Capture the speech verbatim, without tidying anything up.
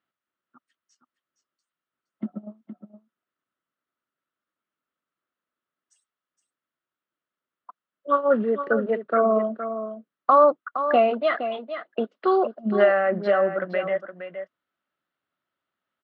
Oh, gitu gitu. Oh, kayaknya kayaknya itu nggak jauh berbeda.